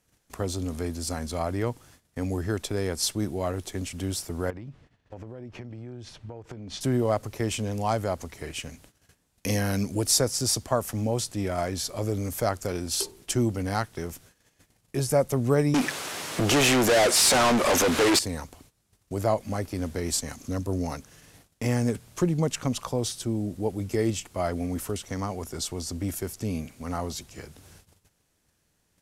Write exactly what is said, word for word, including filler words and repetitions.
President of A-Designs Audio, and we're here today at Sweetwater to introduce the Ready. Well, the Ready can be used both in studio application and live application. And what sets this apart from most D Is, other than the fact that it's tube and active, is that the Ready gives you that sound of a bass amp without miking a bass amp, number one. And it pretty much comes close to what we gauged by when we first came out with this, was the B fifteen when I was a kid.